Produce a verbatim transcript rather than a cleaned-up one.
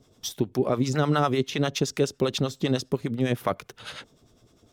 vstupu a významná většina české společnosti nespochybňuje fakt,